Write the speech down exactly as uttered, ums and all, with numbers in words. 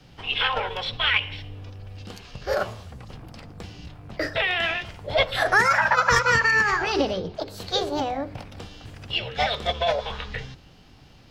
The hour of the spikes. Trinity, excuse you. You little mohawk.